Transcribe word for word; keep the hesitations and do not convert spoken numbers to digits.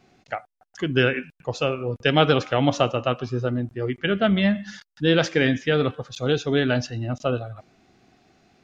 de cosas, temas de los que vamos a tratar precisamente hoy, pero también de las creencias de los profesores sobre la enseñanza de la gramática.